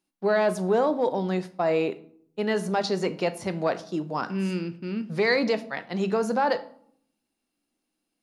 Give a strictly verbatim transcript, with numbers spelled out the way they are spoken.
Whereas Will will only fight in as much as it gets him what he wants. Mm-hmm. Very different. And he goes about it